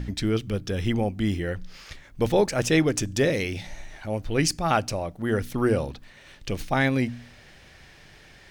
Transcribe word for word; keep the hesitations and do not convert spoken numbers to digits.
to us, but uh, he won't be here. But folks, I tell you what, today on Police Pod Talk, we are thrilled to finally